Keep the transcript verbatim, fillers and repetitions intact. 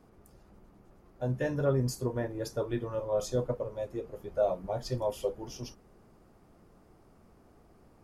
Entendre l'instrument i establir una relació que permeti aprofitar al màxim els recursos.